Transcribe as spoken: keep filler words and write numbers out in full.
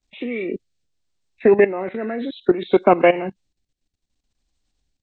Que filme novo é mais explícito também, né?